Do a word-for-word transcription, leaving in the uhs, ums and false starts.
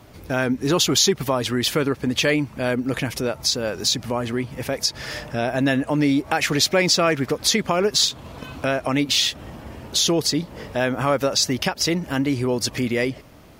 Um, there's also a supervisor who's further up in the chain, um, looking after that uh, the supervisory effect. Uh, and then on the actual displaying side, we've got two pilots uh, on each sortie. Um, however, that's the captain, Andy, who holds a P D A.